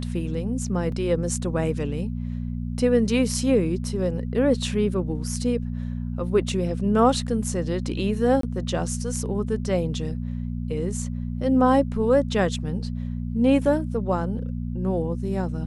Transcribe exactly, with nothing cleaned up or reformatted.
feelings, my dear Mister Waverley, to induce you to an irretrievable step of which you have not considered either the justice or the danger, is, in my poor judgment, neither the one nor the other.